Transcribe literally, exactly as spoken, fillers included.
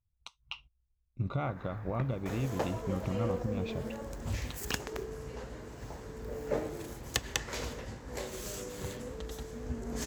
nkaaga wagabira ebiri notunga makumi ashatu.